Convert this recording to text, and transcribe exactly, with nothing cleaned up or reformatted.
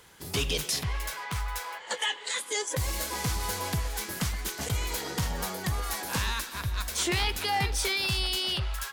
Dig it. Trick or treat.